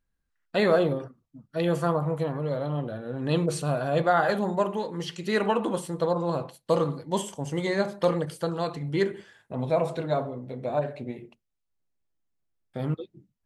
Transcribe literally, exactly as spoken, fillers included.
ايوه ايوه ايوه فاهمك. ممكن يعملوا اعلان ولا اعلانين بس ه- هيبقى عائدهم برضو مش كتير برضو. بس انت برضو هتضطر، بص خمسمية جنيه ده هتضطر انك تستنى وقت كبير لما تعرف ترجع ب- ب- بعائد كبير. فاهمني؟